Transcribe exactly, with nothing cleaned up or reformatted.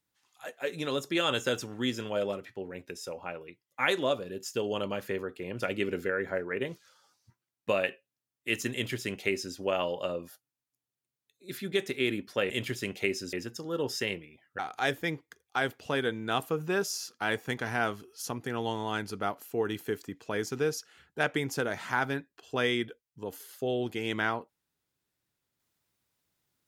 I, I, you know, let's be honest, that's a reason why a lot of people rank this so highly. I love it. It's still one of my favorite games. I give it a very high rating, but it's an interesting case as well of, if you get to eighty play, interesting cases is it's a little samey. Right? I think I've played enough of this. I think I have something along the lines about forty, fifty plays of this. That being said, I haven't played the full game out.